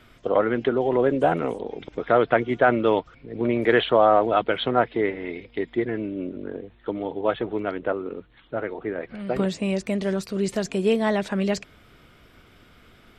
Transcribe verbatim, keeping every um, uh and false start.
probablemente luego lo vendan, o, pues claro, están quitando un ingreso a, a personas que, que tienen eh, como base fundamental la recogida de castañas. Pues sí, es que entre los turistas que llegan, las familias